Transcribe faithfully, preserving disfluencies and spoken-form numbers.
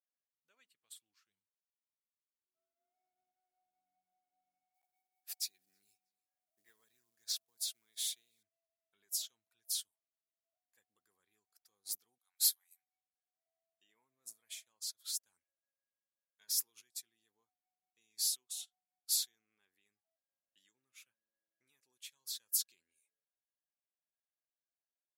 Давайте послушаем. В те дни говорил Господь с Моисеем лицом к лицу, как бы говорил кто с другом своим. И он возвращался в стан. А служитель его, Иисус, сын Навин, юноша, не отлучался от скинии.